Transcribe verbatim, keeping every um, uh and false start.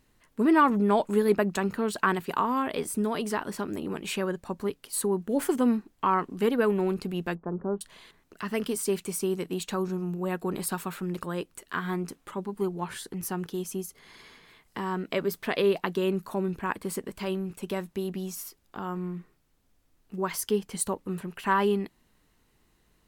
Women are not really big drinkers, and if you are, it's not exactly something that you want to share with the public. So both of them are very well known to be big drinkers. I think it's safe to say that these children were going to suffer from neglect, and probably worse in some cases. Um, it was pretty, again, common practice at the time to give babies um, whiskey to stop them from crying.